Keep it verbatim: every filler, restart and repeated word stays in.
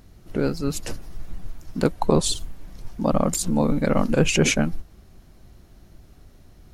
To assist the cosmonauts moving around the station.